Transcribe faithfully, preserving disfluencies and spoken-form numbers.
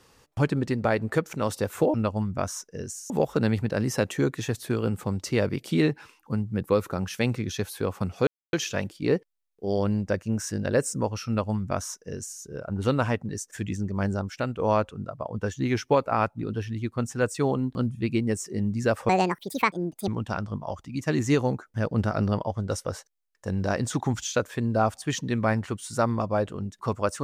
Heute mit den beiden Köpfen aus der Form darum, was es Woche, nämlich mit Alissa Türk, Geschäftsführerin vom T H W Kiel und mit Wolfgang Schwenke, Geschäftsführer von Holstein Kiel. Und da ging es in der letzten Woche schon darum, was es äh, an Besonderheiten ist für diesen gemeinsamen Standort und aber unterschiedliche Sportarten, die unterschiedliche Konstellationen. Und wir gehen jetzt in dieser Folge noch viel tiefer in Themen, unter anderem auch Digitalisierung, ja, unter anderem auch in das, was denn da in Zukunft stattfinden darf zwischen den beiden Clubs, Zusammenarbeit und Kooperation